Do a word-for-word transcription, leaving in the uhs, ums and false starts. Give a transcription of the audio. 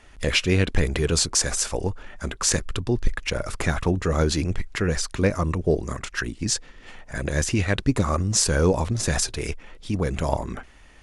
Ashley had painted a successful and acceptable picture of cattle drowsing picturesquely under walnut trees, and as he had begun, so of necessity he went on.